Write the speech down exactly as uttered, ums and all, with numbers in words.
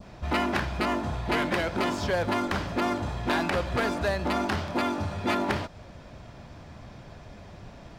Premier Khrushchev and the president